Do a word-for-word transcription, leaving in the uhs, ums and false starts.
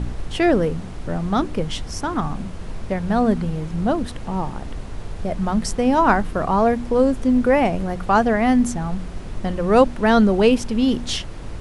Surely, for a monkish song, their melody is most odd. Yet monks they are, for all are clothed in grey, like Father Anselm, and a rope round the waist of each.